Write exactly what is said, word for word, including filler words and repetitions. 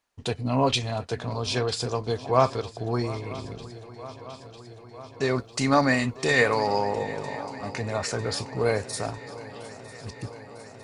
tecnologici nella tecnologia, queste robe qua, per cui e ultimamente ero anche nella cybersicurezza.